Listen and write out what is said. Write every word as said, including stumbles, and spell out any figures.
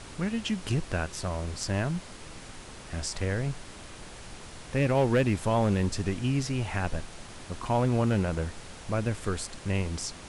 "Where did you get that song, Sam?" asked Harry. They had already fallen into the easy habit of calling one another by their first names.